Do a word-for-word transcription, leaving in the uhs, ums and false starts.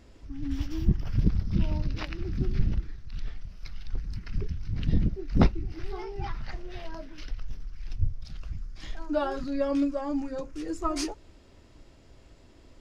Gaz uyanmış ama yapıyor sabah.